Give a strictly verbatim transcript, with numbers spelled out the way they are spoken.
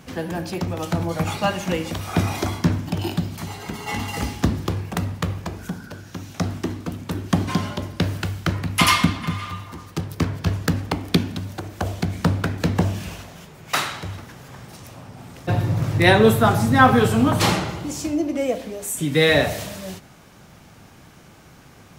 Sakın çekme bakalım oradan. Sadece şurayı çek. Değerli ustam, siz ne yapıyorsunuz? Biz şimdi pide yapıyoruz. Pide. Evet.